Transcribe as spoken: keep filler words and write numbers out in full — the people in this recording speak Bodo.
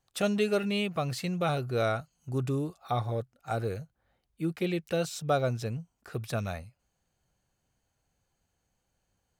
चन्डीगढ़नि बांसिन बाहागोआ गुदु आहत आरो इउकेलिप्टास बागानजों खोबजानाय।